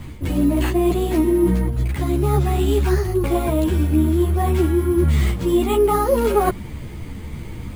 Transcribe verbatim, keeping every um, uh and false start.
கனவை வாங்க